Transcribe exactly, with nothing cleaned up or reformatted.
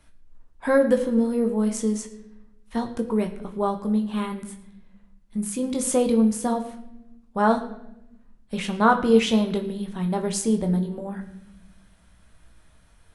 heard the familiar voices, felt the grip of welcoming hands, and seemed to say to himself, "Well, they shall not be ashamed of me if I never see them any more."